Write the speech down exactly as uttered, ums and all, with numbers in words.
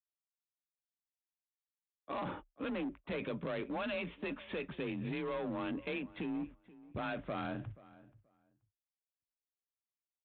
Oh, let me take a break. one eight six six, eight zero one, eight two five five.